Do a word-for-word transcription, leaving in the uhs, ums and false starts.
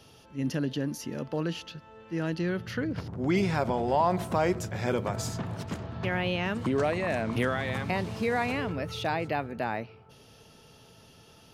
The intelligentsia abolished the idea of truth. We have a long fight ahead of us. Here I am. Here I am. Here I am. And here I am with Shai Davidai.